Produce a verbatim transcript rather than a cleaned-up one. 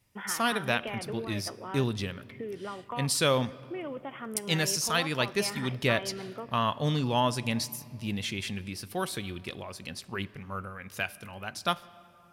side of that principle is illegitimate. And so in a society like this, you would get uh, only laws against the initiation of use of force, so you would get laws against rape and murder and theft and all that stuff.